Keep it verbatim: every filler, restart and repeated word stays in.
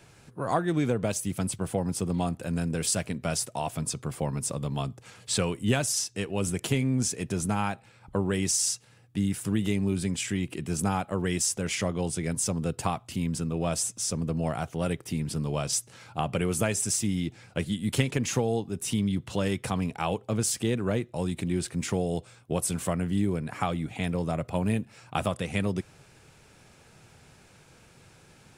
were arguably their best defensive performance of the month, and then their second best offensive performance of the month. So yes, it was the Kings. It does not erase the three-game losing streak. It does not erase their struggles against some of the top teams in the West, some of the more athletic teams in the West. Uh, but it was nice to see, like, you, you can't control the team you play coming out of a skid, right? All you can do is control what's in front of you and how you handle that opponent. I thought they handled the